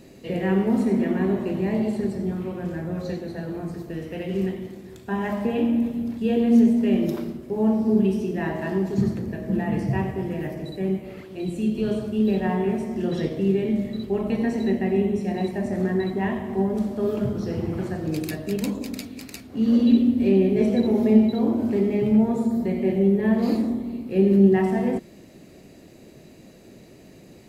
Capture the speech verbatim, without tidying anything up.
Esperamos el llamado que ya hizo el señor gobernador Sergio Salomón Céspedes Peregrina para que quienes estén con publicidad, anuncios espectaculares, carteleras, que estén en sitios ilegales, los retiren, porque esta Secretaría iniciará esta semana ya con todos los procedimientos administrativos. Y eh, en este momento tenemos determinados en las áreas